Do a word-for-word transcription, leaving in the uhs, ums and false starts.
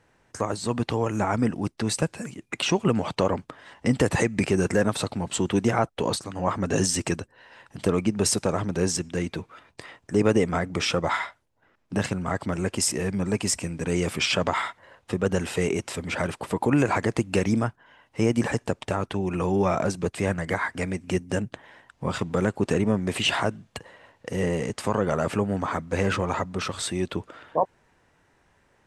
يطلع الضابط هو اللي عامل والتويستات. شغل محترم. انت تحب كده تلاقي نفسك مبسوط، ودي عادته اصلا، هو احمد عز كده. انت لو جيت بصيت على احمد عز بدايته، تلاقيه بادئ معاك بالشبح، داخل معاك ملاكي س- ملاكي اسكندرية في الشبح، في بدل فائت، في مش عارف، في كل الحاجات الجريمة. هي دي الحتة بتاعته اللي هو أثبت فيها نجاح جامد جدا. واخد بالك؟ وتقريبا مفيش حد اه، اتفرج على أفلامه وما حبهاش ولا حب شخصيته.